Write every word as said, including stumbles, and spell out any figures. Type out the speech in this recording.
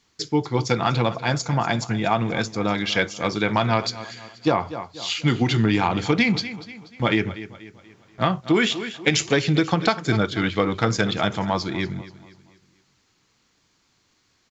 Facebook wird sein Anteil auf eins Komma eins Milliarden U S-Dollar geschätzt. Also der Mann hat ja eine gute Milliarde verdient. Mal eben. Ja, durch entsprechende Kontakte natürlich, weil du kannst ja nicht einfach mal so eben